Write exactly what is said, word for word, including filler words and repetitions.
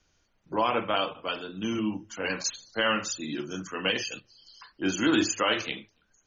brought about by the new transparency of information is really striking.